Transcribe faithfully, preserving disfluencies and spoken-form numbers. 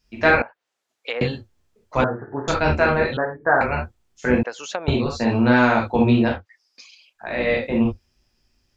guitarra. Él, cuando se puso a cantar la, la guitarra frente a sus amigos en una comida, eh, en